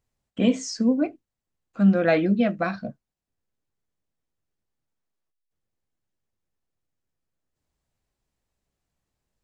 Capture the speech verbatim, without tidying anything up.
¿Qué sube cuando la lluvia baja?